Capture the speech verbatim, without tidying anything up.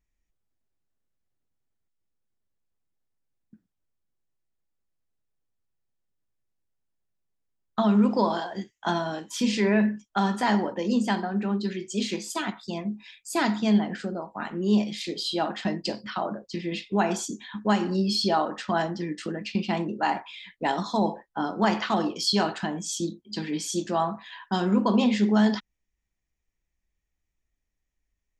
哦，如果呃，其实呃，在我的印象当中，就是即使夏天，夏天来说的话，你也是需要穿整套的，就是外系外衣需要穿，就是除了衬衫以外，然后呃，外套也需要穿西，就是西装。呃，如果面试官